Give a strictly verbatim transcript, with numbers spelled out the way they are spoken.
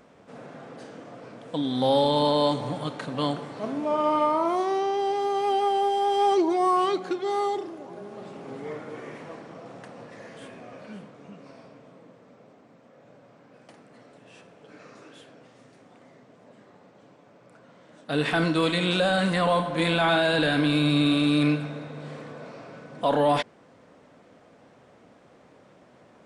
الله أكبر الله أكبر. الحمد لله رب العالمين الرحمن